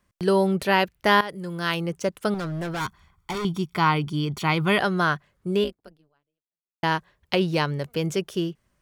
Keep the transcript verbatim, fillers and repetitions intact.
ꯂꯣꯡ ꯗ꯭ꯔꯥꯏꯕꯇ ꯅꯨꯡꯉꯥꯏꯅ ꯆꯠꯄ ꯉꯝꯅꯕ ꯑꯩꯒꯤ ꯀꯥꯔꯒꯤ ꯗ꯭ꯔꯥꯏꯚꯔ ꯑꯃ ꯅꯦꯛꯄꯒꯤ ꯋꯥꯔꯦꯞ ꯑꯗꯨꯗ ꯑꯩ ꯌꯥꯝꯅ ꯄꯦꯟꯖꯈꯤ꯫